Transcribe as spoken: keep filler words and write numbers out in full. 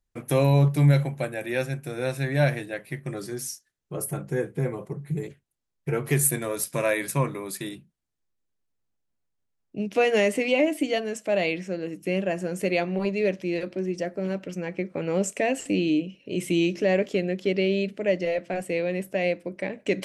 Pronto tú me acompañarías entonces a ese viaje, ya que conoces bastante del tema, porque creo que este no es para ir solo, sí. Bueno, ese viaje sí ya no es para ir solo, si tienes razón, sería muy divertido pues ir ya con una persona que conozcas y, y sí, claro, ¿quién no quiere ir por allá de paseo en esta época? Que